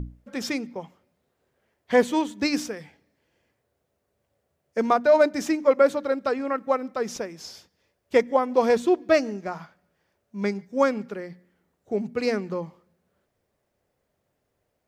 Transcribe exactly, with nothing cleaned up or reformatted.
veinticinco, Jesús dice en Mateo veinticinco, el verso treinta y uno al cuarenta y seis, que cuando Jesús venga, me encuentre cumpliendo